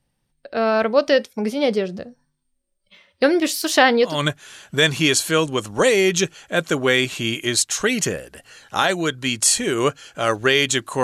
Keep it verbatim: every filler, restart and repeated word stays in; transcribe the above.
э, работает в магазине одежды. И он мне пишет, слушай, а нет... Then he is filled with rage at the way he is treated. I would be too. Uh, rage, of course,